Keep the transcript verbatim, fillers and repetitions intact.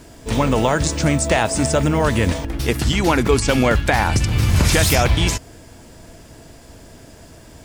One of the largest trained staffs in Southern Oregon. If you want to go somewhere fast, check out East